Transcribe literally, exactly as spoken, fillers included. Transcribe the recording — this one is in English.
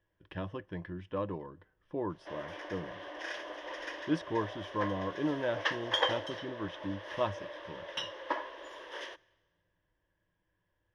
at catholicthinkers.org forward slash donate. This course is from our International Catholic University Classics collection.